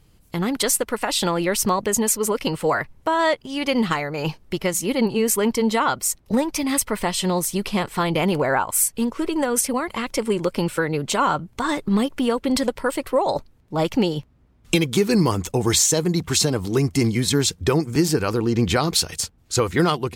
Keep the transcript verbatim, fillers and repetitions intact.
And I'm just the professional your small business was looking for. But you didn't hire me because you didn't use LinkedIn Jobs. LinkedIn has professionals you can't find anywhere else, including those who aren't actively looking for a new job, but might be open to the perfect role, like me. In a given month, over seventy percent of LinkedIn users don't visit other leading job sites. So if you're not looking